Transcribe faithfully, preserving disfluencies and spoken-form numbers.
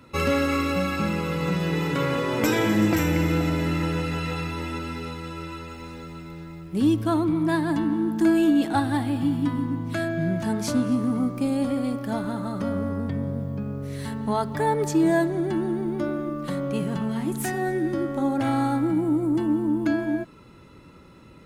你讲咱对爱唔通伤计较，我感情就爱寸步。